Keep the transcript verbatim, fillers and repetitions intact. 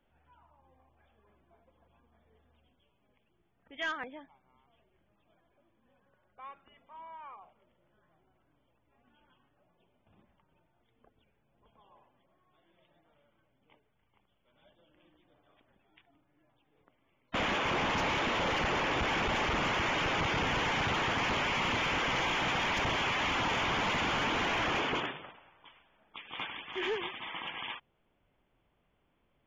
就这样喊一下。打地炮。